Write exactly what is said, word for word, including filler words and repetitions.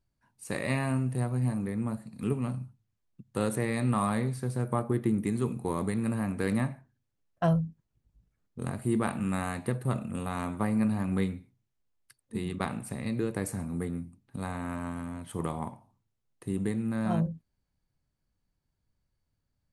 Sẽ theo khách hàng đến mà lúc đó tớ sẽ nói sơ sơ qua quy trình tín dụng của bên ngân hàng tớ nhé. Ừ. Là khi bạn à, chấp thuận là vay ngân hàng mình Ừ. thì bạn sẽ đưa tài sản của mình là sổ đỏ. Thì bên à, Ừ.